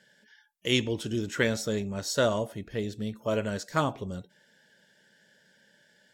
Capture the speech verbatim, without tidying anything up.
able to do the translating myself. He pays me quite a nice compliment.